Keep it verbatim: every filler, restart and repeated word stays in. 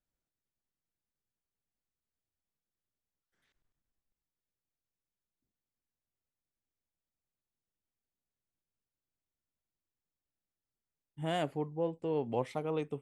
হ্যাঁ, ফুটবল তো বর্ষাকালেই তো